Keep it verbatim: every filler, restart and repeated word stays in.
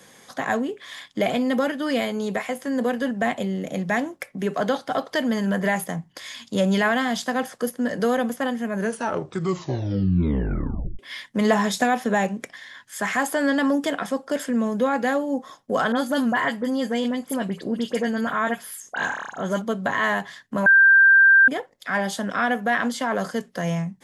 ضغط قوي، لان برضو يعني بحس ان برضو الب... ال- البنك بيبقى ضغط اكتر من المدرسة. يعني لو انا هشتغل في قسم ادارة مثلا في المدرسة او كده ف... من لو هشتغل في بنك. فحاسة ان انا ممكن افكر في الموضوع ده و... وانظم بقى الدنيا زي ما انت ما بتقولي كده، ان انا اعرف اظبط بقى علشان اعرف بقى امشي على خطة يعني.